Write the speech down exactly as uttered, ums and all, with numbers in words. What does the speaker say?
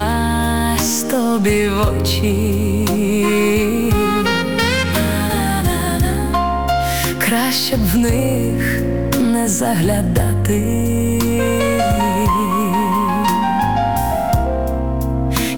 Аж тобі в очі, краще б в них не заглядати.